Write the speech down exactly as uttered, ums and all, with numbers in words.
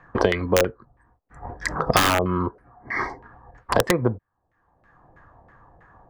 thing, but um, I think the